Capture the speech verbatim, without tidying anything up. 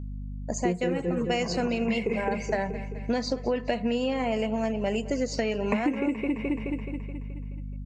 O sea, Sí, yo sí, me sí, sí. convenzo a mí misma, o sea, no es su culpa, es mía, él es un animalito, yo soy el humano.